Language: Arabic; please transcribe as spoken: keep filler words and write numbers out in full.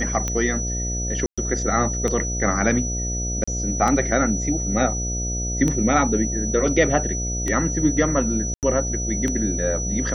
حرفيا شفته في كاس العالم في قطر كان عالمي. بس انت عندك هالاند سيبه في الملعب، سيبه في الملعب، ده ده الراجل جايب هاتريك يا عم، سيبه يجمل السوبر هاتريك ويجيب يجيب